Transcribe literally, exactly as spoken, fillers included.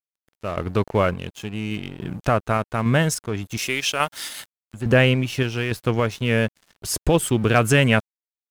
Tak, dokładnie. Czyli ta, ta, ta męskość dzisiejsza, wydaje mi się, że jest to właśnie sposób radzenia